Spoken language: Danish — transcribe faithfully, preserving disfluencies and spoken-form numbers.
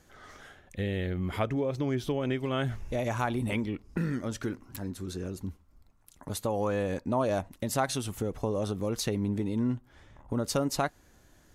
Øh, har du også nogle historier, Nikolaj? Ja, jeg har lige en enkelt. Undskyld, jeg har lige en tusse i halsen. Der står, øh, når ja, en taxachauffør prøvede også at voldtage min veninde. Hun har taget en tak.